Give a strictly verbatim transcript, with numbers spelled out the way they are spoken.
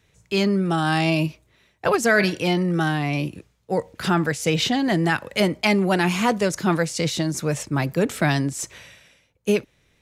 in my, that was already in my or conversation. And that, and, and when I had those conversations with my good friends, it,